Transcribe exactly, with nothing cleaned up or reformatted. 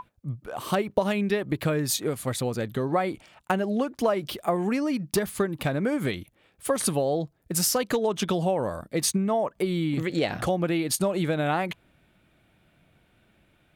hype behind it because, first of all, it's Edgar Wright, and it looked like a really different kind of movie. First of all, it's a psychological horror. It's not a yeah. comedy. It's not even an act.